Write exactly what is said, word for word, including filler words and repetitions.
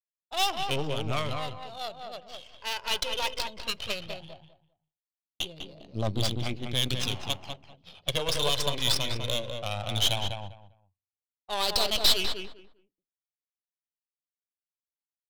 Oh, oh no. Uh, I do like Kung Fu Panda. Yeah, yeah. Love me some Kung Fu Panda too. Okay, what's the last song you sang uh, uh, in the shower? Oh, I don't actually...